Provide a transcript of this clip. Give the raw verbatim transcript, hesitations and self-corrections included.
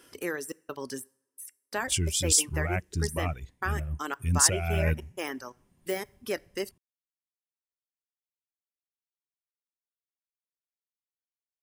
irresistible disease. Start so saving thirty percent body, you know, on a body care and candle. Then get fifty